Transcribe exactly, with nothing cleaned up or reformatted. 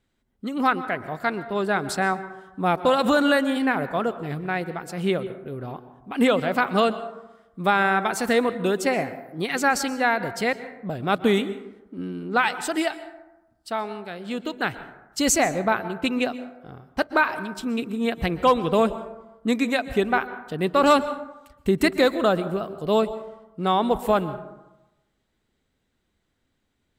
Những hoàn cảnh khó khăn của tôi ra làm sao, mà tôi đã vươn lên như thế nào để có được ngày hôm nay, thì bạn sẽ hiểu được điều đó. Bạn hiểu Thái Phạm hơn, và bạn sẽ thấy một đứa trẻ nhẽ ra sinh ra để chết bởi ma túy lại xuất hiện trong cái YouTube này, chia sẻ với bạn những kinh nghiệm thất bại, những kinh nghiệm thành công của tôi, những kinh nghiệm khiến bạn trở nên tốt hơn. Thì thiết kế cuộc đời thịnh vượng của tôi nó một phần